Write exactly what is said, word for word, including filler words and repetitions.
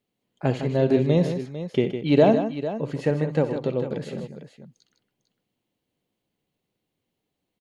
al final del mes que Irán oficialmente abortó la operación.